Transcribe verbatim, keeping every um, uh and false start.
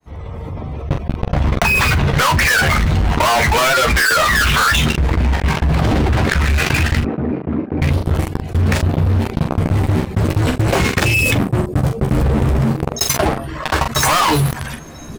No kidding. Well, I'm glad I'm here. I'm here first.